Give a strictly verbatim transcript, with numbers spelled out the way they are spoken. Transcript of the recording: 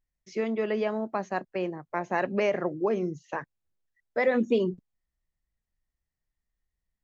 yo le llamo pasar pena, pasar vergüenza. Pero en fin,